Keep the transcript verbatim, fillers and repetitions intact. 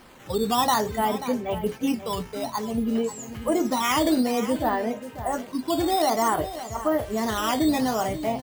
ഒരുപാട് ആൾക്കാർക്ക് negative thought അല്ലെങ്കിൽ ഒരു ബാഡ് ഇമേജസ് ആണ് പൊതുവെ വരാറ്. അപ്പോൾ ഞാൻ ആദ്യം തന്നെ പറയട്ടെ,